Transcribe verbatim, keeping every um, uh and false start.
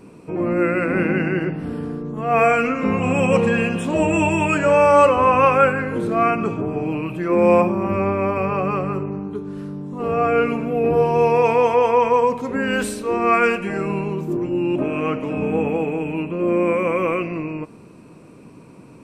way. And look into your eyes and hold your hand. I'll walk beside you through the golden